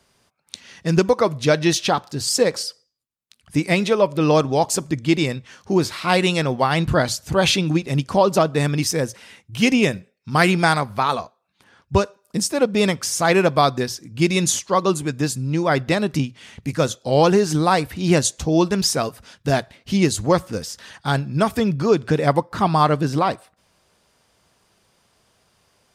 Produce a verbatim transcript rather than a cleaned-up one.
In the book of Judges chapter six, the angel of the Lord walks up to Gideon, who is hiding in a wine press, threshing wheat, and he calls out to him and he says, "Gideon, mighty man of valor." But instead of being excited about this, Gideon struggles with this new identity because all his life he has told himself that he is worthless and nothing good could ever come out of his life.